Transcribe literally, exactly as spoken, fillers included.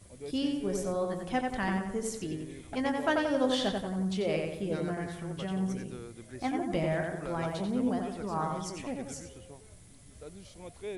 He whistled and kept time with his feet in a funny little shuffling jig he had learned from Jonesy, and the bear obligingly went through all his tricks.